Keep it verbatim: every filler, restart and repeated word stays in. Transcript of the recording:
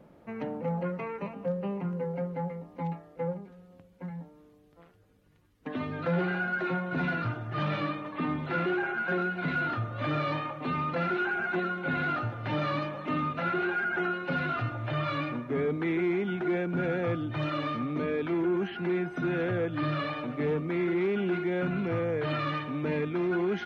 جميل جمال ملوش مثال، جميل جمال ملوش